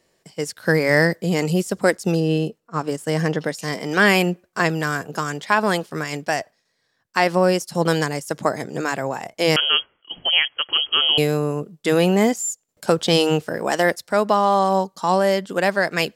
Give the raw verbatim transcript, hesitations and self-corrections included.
his career, and he supports me obviously one hundred percent in mine. I'm not gone traveling for mine, but I've always told him that I support him no matter what. And you doing this, coaching for whether it's pro ball, college, whatever it might